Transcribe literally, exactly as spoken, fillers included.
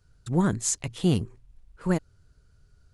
Once a king, who had